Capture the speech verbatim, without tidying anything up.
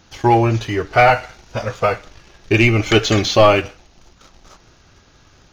throw into your pack. Matter of fact, it even fits inside